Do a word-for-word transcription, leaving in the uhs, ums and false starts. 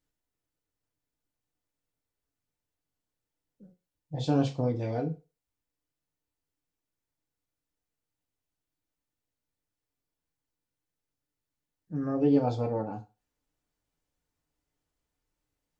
Eso no es como ilegal. No te llamas Bárbara.